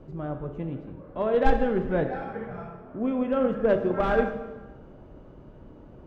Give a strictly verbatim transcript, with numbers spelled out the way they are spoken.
It's my opportunity. Oh, he doesn't respect. We we don't respect you, but if